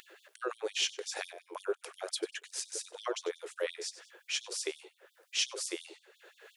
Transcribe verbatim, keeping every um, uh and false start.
Burnley shook his head and muttered threats which consisted largely of the phrase, "She'll see, she'll see."